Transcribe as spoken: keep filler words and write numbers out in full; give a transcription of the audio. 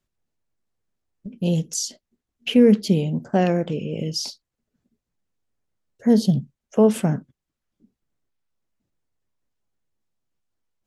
its purity and clarity is present, forefront.